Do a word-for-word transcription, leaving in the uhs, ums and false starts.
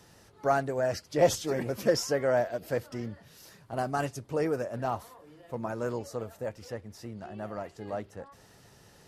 Brando-esque gesturing with this cigarette at fifteen, and I managed to play with it enough for my little sort of thirty second scene that I never actually liked it.